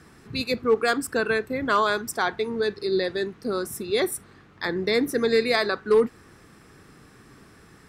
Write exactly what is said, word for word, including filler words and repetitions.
P के programmes कर रहे थे. Now I am starting with eleventh C S and then similarly I will upload